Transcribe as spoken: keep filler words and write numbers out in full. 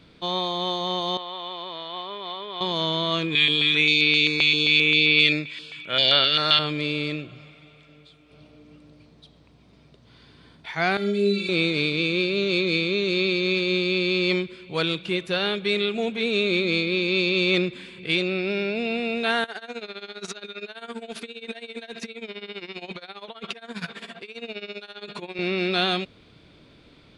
الضالين آمين. حميم والكتاب المبين إنا أنزلناه في ليلة مباركة إنا كنا